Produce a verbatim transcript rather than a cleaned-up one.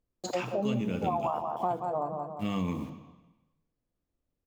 사건이라든가, 맞아. 어,